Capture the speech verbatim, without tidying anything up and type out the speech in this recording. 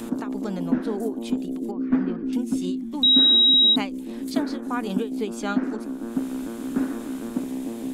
大部分的农作物却抵不过寒流的侵袭，路在像是花莲瑞穗乡附近。